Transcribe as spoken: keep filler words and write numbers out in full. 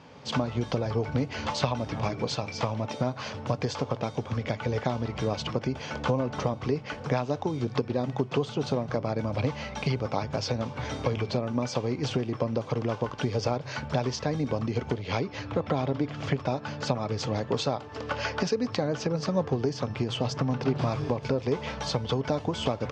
युद्धलाई रोक्ने सहमति भएको छ। सहमतिमा मध्यस्थकर्ताको भूमिका खेलेका अमेरिकी राष्ट्रपति डोनाल्ड ट्रम्पले गाजाको युद्ध विरामको दोस्रो चरणका बारेमा भने केही बताएका छैनन्। पहिलो चरणमा सबै इजरायली बन्दकहरू लगभग दुई हजार प्यालेस्टाइनी बन्दीहरूको रिहाई र प्रारम्भिक फिर्ता समावेश रहेको छ। यसैबीच च्यानल सेभेनसँग बोल्दै संघीय स्वास्थ्य मन्त्री मार्क बटलरले सम्झौताको स्वागत